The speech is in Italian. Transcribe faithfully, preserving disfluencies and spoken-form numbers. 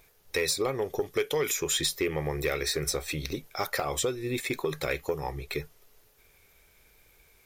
Tesla non completò il suo sistema mondiale senza fili a causa di difficoltà economiche.